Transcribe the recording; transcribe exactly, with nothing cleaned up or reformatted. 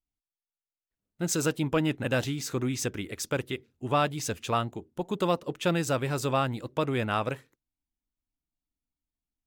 Ten se zatím plnit nedaří, shodují se prý experti, uvádí se v článku. Pokutovat občany za vyhazování odpadu je návrh,